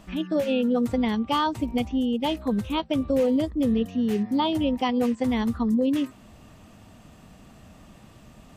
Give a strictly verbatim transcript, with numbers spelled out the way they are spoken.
ให้ตัวเองลงสนามเก้าสิบนาทีได้ผมแค่เป็นตัวเลือกหนึ่งในทีมไล่เรียงการลงสนามของมุ้ยใน